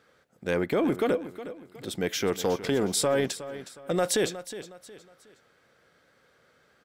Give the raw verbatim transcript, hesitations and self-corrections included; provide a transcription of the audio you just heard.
There we go, we've got it. Just make sure it's all clear inside, and that's it.